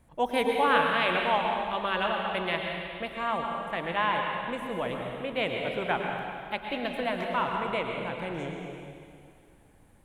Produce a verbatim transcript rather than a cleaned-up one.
โอเคกูก็หาให้แล้วพอเอามาแล้วเป็นไงไม่เข้าใส่ไม่ได้ไม่สวยไม่เด่นก็คือแบบ acting นักแสดงหรือเปล่าที่ไม่เด่นก็ถามแค่นี้